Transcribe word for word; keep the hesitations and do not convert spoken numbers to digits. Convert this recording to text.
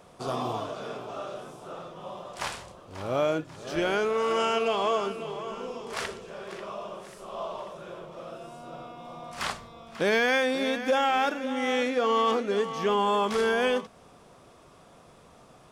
ای در میان جام